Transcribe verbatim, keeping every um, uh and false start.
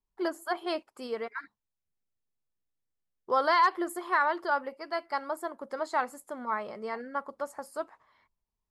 الاكل الصحي كتير يعني. والله اكل صحي عملته قبل كده، كان مثلا كنت ماشيه على سيستم معين. يعني انا كنت اصحى الصبح